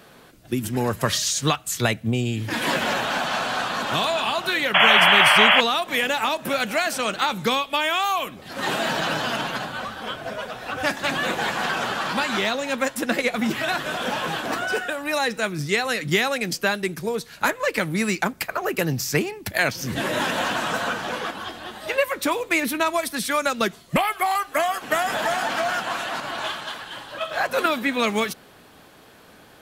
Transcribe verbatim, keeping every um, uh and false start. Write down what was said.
Leaves more for sluts like me. Oh, I'll do your bridesmaid sequel. I'll be in it. I'll put a dress on. I've got my own. Am I yelling a bit tonight? I mean, I realised I was yelling, yelling and standing close. I'm like a really, I'm kind of like an insane person. You never told me. So when I watched the show and I'm like, burr, burr, burr, burr, burr, burr. I don't know if people are watching.